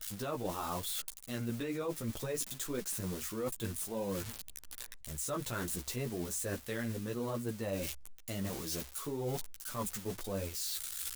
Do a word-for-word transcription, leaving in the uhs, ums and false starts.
double house, and the big open place betwixt them was roofed and floored. And sometimes the table was set there in the middle of the day, and it was a cool, comfortable place.